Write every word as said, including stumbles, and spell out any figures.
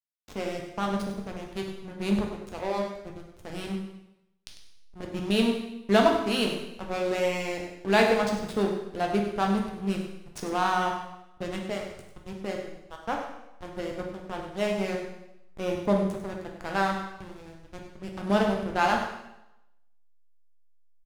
שפעם נוספת אני אגיד, מביאים פה תוצאות ומבצעים מדהימים, לא מפתיעים, אבל אולי זה משהו חשוב, להביא אותם נתונים בצורה באמת תכנית ומחת, אז דוקטור טל רגב, פה מצטרף לכלכלה, המון המון תודה לך.